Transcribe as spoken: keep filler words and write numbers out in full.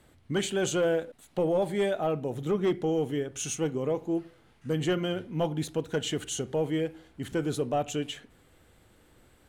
Myślę, że w połowie albo w drugiej połowie przyszłego roku będziemy mogli spotkać się w Trzepowie i wtedy zobaczyć,